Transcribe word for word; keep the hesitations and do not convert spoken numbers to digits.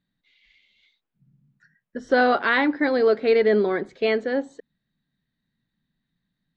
So I'm currently located in Lawrence, Kansas.